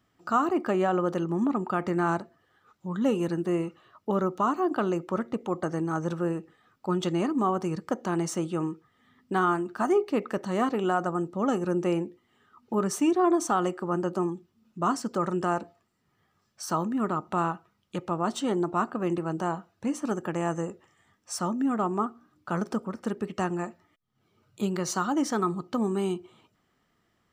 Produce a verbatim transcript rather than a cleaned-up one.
காரை கையாளுவதில் மும்முரம் காட்டினார். உள்ளே இருந்து ஒரு பாறாங்கல்லை புரட்டி போட்டதன் அதிர்வு கொஞ்ச நேரமாவது இருக்கத்தானே செய்யும். நான் கதை கேட்க தயாரில்லாதவன் போல இருந்தேன். ஒரு சீரான சாலைக்கு வந்ததும் பாசு தொடர்ந்தார். சௌமியோட அப்பா எப்போவாச்சும் என்னை பார்க்க வேண்டி வந்தா பேசுறது கிடையாது. சௌமியோட அம்மா கழுத்தை கூட திருப்பிக்கிட்டாங்க. எங்கள் சாதி சனம் மொத்தமுமே